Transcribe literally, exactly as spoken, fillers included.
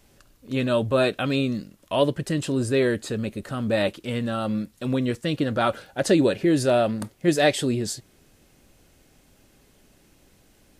You know, but I mean, all the potential is there to make a comeback. And um, and when you're thinking about, I tell you what, here's um, here's actually his.